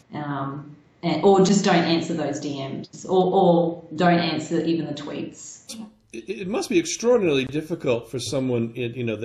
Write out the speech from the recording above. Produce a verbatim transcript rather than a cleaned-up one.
um, and, or just don't answer those D Ms, or, or don't answer even the tweets. It must be extraordinarily difficult for someone, in, you know,